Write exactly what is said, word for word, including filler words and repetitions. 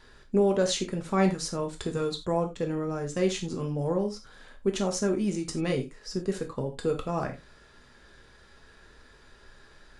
nor does she confine herself to those broad generalizations on morals which are so easy to make, so difficult to apply.